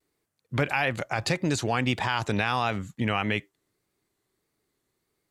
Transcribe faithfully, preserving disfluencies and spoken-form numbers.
but I've, I've taken this windy path, and now I've, you know, I make